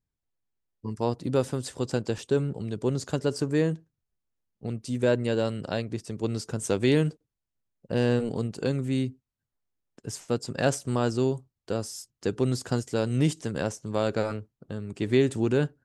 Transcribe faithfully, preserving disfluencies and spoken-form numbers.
Man braucht über fünfzig Prozent der Stimmen, um den Bundeskanzler zu wählen. Und die werden ja dann eigentlich den Bundeskanzler wählen. Ähm, und irgendwie, es war zum ersten Mal so, dass der Bundeskanzler nicht im ersten Wahlgang ähm, gewählt wurde.